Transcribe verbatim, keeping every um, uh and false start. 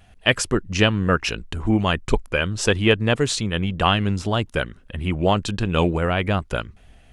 Expert gem merchant to whom I took them said he had never seen any diamonds like them, and he wanted to know where I got them.